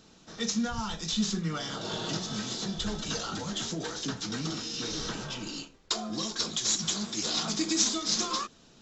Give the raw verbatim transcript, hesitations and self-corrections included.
It's not. It's just a new app. Disney Zootopia. March fourth through three. Rated P G. Welcome to Zootopia. I think this is our stop.